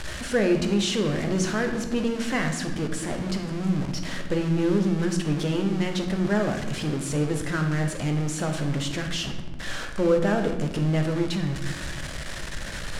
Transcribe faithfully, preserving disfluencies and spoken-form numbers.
Afraid, to be sure, and his heart was beating fast with the excitement of the moment, but he knew he must regain Magic Umbrella if he would save his comrades and himself from destruction. For without it they could never return.